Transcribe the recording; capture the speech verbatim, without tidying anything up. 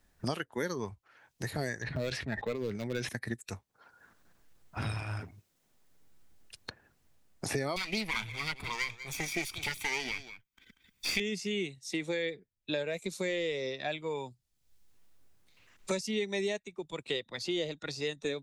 No recuerdo. Déjame, déjame ver si me acuerdo del nombre de esta cripto. Ah, se llamaba Libra, no me acordé. No sé si escuchaste de ella. Sí, sí, sí fue, la verdad es que fue algo, fue sí mediático porque pues sí, es el presidente de